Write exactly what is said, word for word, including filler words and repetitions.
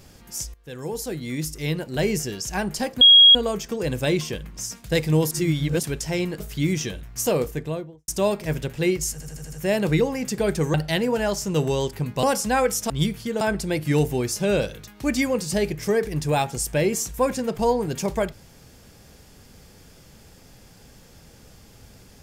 They're also used in lasers and technological innovations. They can also be used to attain fusion. So if the global stock ever depletes, then we all need to go to run anyone else in the world combined. But now it's time nuclear time to make your voice heard. Would you want to take a trip into outer space? Vote in the poll in the top right